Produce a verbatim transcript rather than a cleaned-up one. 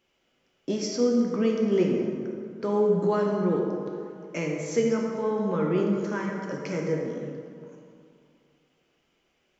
Yishun Green LINK, Toh Guan Road, and Singapore Maritime Academy.